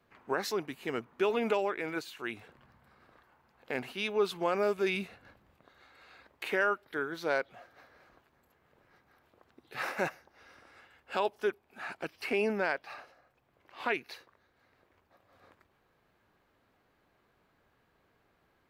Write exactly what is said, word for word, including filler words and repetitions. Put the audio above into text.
Wrestling became a billion dollar industry, and he was one of the characters that helped it attain that height.